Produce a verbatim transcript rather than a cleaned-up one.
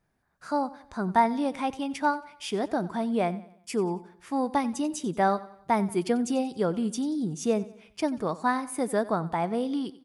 后捧瓣略开天窗，舌短宽圆，主腹半尖起兜，瓣子中间有绿金引线，正朵花色泽广白微绿。